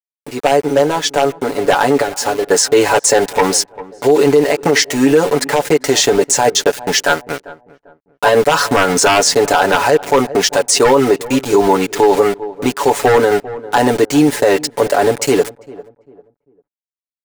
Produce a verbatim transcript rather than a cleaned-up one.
Die beiden Männer standen in der Eingangshalle des Reha-Zentrums, wo in den Ecken Stühle und Kaffeetische mit Zeitschriften standen. Ein Wachmann saß hinter einer halbrunden Station mit Videomonitoren, Mikrofonen, einem Bedienfeld und einem Telefon.